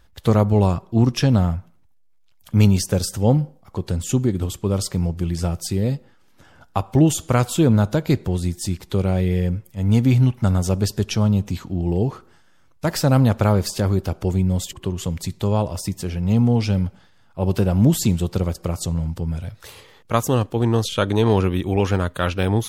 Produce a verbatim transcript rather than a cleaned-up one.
ktorá bola určená ministerstvom, ako ten subjekt hospodárskej mobilizácie, a plus pracujem na takej pozícii, ktorá je nevyhnutná na zabezpečovanie tých úloh, tak sa na mňa práve vzťahuje tá povinnosť, ktorú som citoval, a síce, že nemôžem, alebo teda musím zotrvať v pracovnom pomere. Pracovná povinnosť však nemôže byť uložená každému.